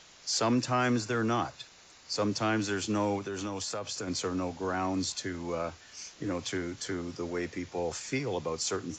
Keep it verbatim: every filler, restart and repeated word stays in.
Sometimes they're not. Sometimes there's no there's no substance or no grounds to uh, you know to to the way people feel about certain